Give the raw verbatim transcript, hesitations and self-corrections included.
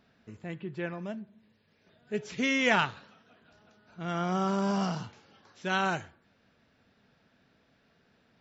Thank you, gentlemen. It's here. Ah, so